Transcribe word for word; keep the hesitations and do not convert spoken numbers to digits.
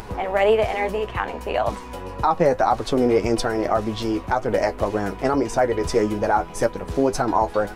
and ready to enter the accounting field. I've had the opportunity to intern at R B G after the A C T program, and I'm excited to tell you that I accepted a full-time offer